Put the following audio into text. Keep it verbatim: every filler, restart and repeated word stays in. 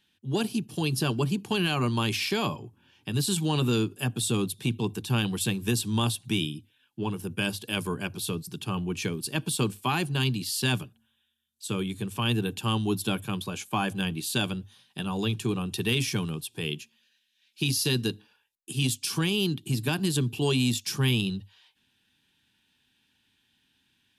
what he points out, what he pointed out on my show, and this is one of the episodes people at the time were saying this must be one of the best ever episodes of the Tom Woods Show. It's episode five ninety-seven. So you can find it at tomwoods.com slash 597, and I'll link to it on today's show notes page. He said that he's trained, he's gotten his employees trained